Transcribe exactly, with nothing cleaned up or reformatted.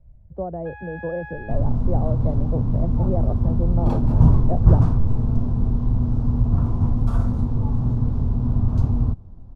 tuoda niin kuin esille ja, ja oikein niin kuin ehkä hieroa sen sun naamaan. Ja, ja